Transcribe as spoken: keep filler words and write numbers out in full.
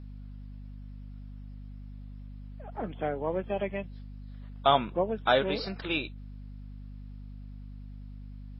I'm sorry, what was that again? Um, what was I recently...